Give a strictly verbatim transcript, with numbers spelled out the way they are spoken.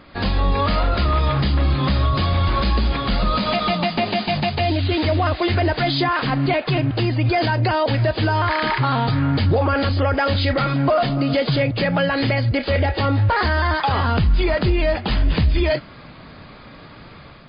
Anything you want, pull it in the pressure. I take it easy, girl, I go with the flow. Woman, I slow down, she ramp up. D J shake table and best, they play the pump. Uh, yeah, yeah, yeah.